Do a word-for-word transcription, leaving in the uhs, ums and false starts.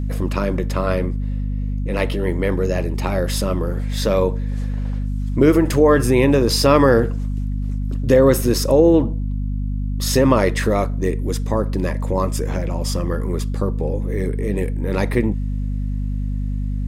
from time to time, and I can remember that entire summer. So moving towards the end of the summer, there was this old semi truck that was parked in that Quonset hut all summer and was purple, it, and, it, and I couldn't